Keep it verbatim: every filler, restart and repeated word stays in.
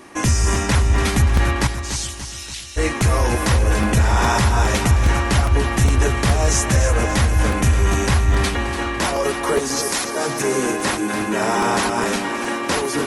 Crazy I did tonight. Those are